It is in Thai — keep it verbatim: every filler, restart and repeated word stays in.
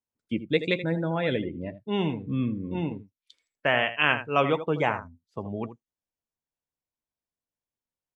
กิจเล็กๆน้อยๆอะไรอย่างเงี้ยอืมอืมอืมแต่อ่ะเรายกตัวอย่างสมมุติ